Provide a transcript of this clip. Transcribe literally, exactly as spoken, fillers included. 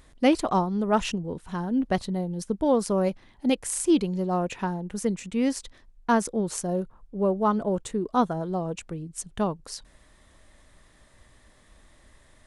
Later on, the Russian wolfhound, better known as the Borzoi, an exceedingly large hound, was introduced, as also were one or two other large breeds of dogs.